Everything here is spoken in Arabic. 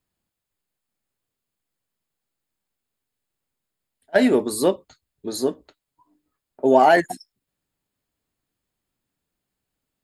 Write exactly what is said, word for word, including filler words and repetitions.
ايوه بالظبط، بالظبط. هو عايز.